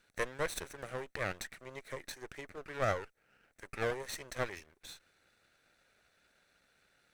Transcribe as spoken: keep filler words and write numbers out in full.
Then most of them hurried down to communicate to the people below the glorious intelligence.